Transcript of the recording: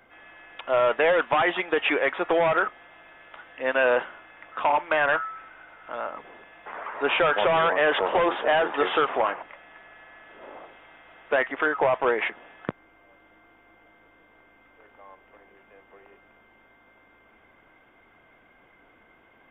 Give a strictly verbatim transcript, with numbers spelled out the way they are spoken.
Uh, they're advising that you exit the water in a calm manner. Uh, the sharks are as close as the surf line. Thank you for your cooperation.